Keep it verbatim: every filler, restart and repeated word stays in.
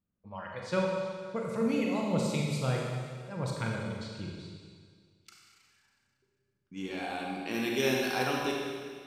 market. So for, for me, it almost seems like that was kind of an excuse. Yeah, and, and again, I don't think